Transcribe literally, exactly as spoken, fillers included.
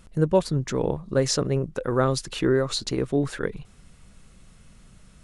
In the bottom drawer lay something that aroused the curiosity of all three.